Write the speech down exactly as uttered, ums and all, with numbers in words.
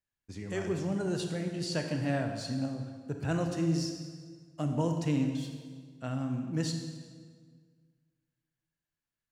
It was one of the strangest second halves. You know, the penalties on both teams um, missed